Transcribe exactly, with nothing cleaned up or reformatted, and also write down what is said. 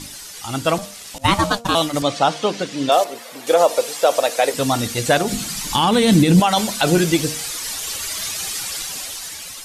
అనంతరం దీపాల నడుమ శాస్త్రోక్తంగా విగ్రహ ప్రతిష్టాపన కార్యక్రమాన్ని చేశారు. ఆలయ నిర్మాణం అభివృద్ధికి